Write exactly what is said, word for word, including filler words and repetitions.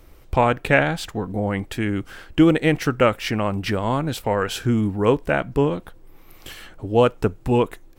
podcast, we're going to do an introduction on John as far as who wrote that book, what the book